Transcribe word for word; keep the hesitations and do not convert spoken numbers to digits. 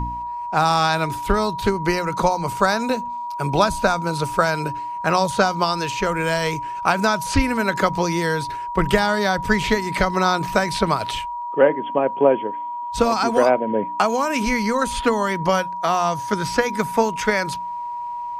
Uh, and I'm thrilled to be able to call him a friend. I'm blessed to have him as a friend and also have him on this show today. I've not seen him in a couple of years, but Gary, I appreciate you coming on. Thanks so much. Greg, it's my pleasure. So Thank I you for wa- having me. I want to hear your story, but uh, for the sake of full transparency,